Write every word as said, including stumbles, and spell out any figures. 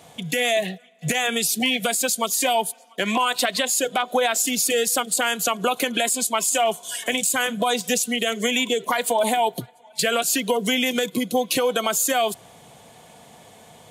There, damn, it's me versus myself. In March, I just sit back where I see says sometimes I'm blocking blessings myself. Anytime boys diss me, then really they cry for help. Jealousy go really make people kill themselves.